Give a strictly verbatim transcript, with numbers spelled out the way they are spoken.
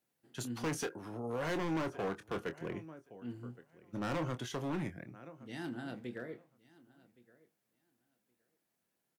Just mm-hmm. place it right on my porch perfectly. Right on my porch mm-hmm. perfectly. And I don't have to shovel anything. I don't have yeah, to no, that'd be great. Yeah, no, that'd be great.